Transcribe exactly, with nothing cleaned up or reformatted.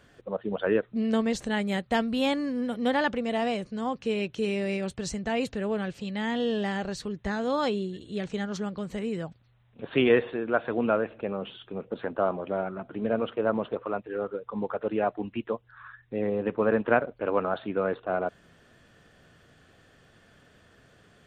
conocimos ayer. No me extraña. También no, no era la primera vez, ¿no?, que, que os presentáis, pero bueno, al final ha resultado y, y al final nos lo han concedido. Sí, es la segunda vez que nos que nos presentábamos. La, la primera nos quedamos, que fue la anterior convocatoria, a puntito eh, de poder entrar, pero bueno, ha sido esta la